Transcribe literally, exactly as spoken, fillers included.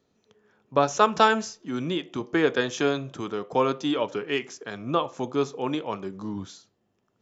But sometimes you need to pay attention to the quality of the eggs and not focus only on the goose.